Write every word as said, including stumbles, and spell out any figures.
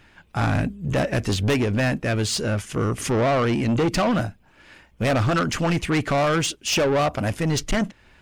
uh, that, at this big event that was uh, for Ferrari in Daytona. We had one hundred twenty-three cars show up, and I finished tenth.